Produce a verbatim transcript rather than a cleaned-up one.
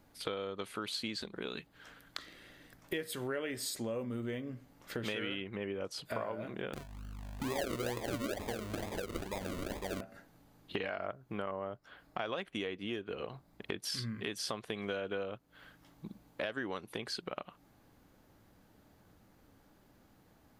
uh, the first season, really. It's really slow moving, for maybe, sure. Maybe maybe that's the problem, uh, yeah. Yeah, no, uh, I like the idea, though. It's mm. it's something that uh, everyone thinks about.